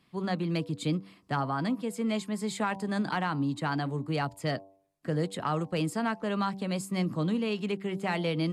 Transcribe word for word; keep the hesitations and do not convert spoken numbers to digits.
bulunabilmek için davanın kesinleşmesi şartının aranmayacağına vurgu yaptı. Kılıç, Avrupa İnsan Hakları Mahkemesi'nin konuyla ilgili kriterlerinin